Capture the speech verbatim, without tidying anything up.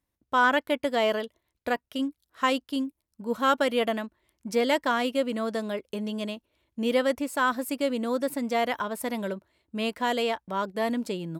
പാറക്കെട്ട് കയറൽ, trekking, hiking, ഗുഹാപര്യടനം, ജലകായികവിനോദങ്ങൾ എന്നിങ്ങനെ നിരവധി സാഹസിക വിനോദസഞ്ചാര അവസരങ്ങളും മേഘാലയ വാഗ്ദാനം ചെയ്യുന്നു.